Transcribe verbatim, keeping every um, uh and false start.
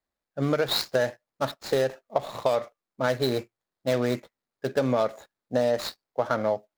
ymryste natur, ochr mae hi, newid dy gymorth, nes gwahanol.